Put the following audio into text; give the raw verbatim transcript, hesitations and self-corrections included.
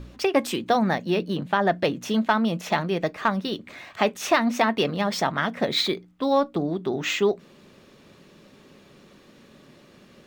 这个举动呢，也引发了北京方面强烈的抗议，还呛瞎点名要小马可仕多读读书。